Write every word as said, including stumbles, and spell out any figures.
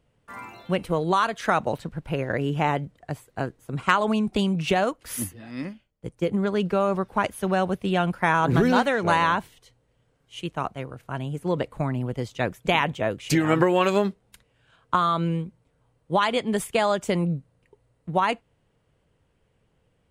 went to a lot of trouble to prepare. He had a, a, some Halloween-themed jokes mm-hmm. that didn't really go over quite so well with the young crowd. My really? mother laughed. She thought they were funny. He's a little bit corny with his jokes. Dad jokes. Do you know. remember one of them? Um, why didn't the skeleton... Why...